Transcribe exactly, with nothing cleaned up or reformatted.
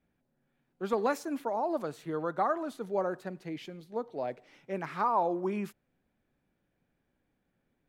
There's a lesson for all of us here, regardless of what our temptations look like, and how we